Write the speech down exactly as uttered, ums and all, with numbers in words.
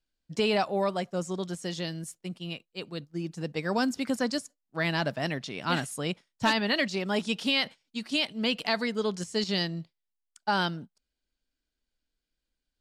data or like those little decisions thinking it, it would lead to the bigger ones, because I just ran out of energy, honestly, time and energy. I'm like, you can't, you can't make every little decision, um,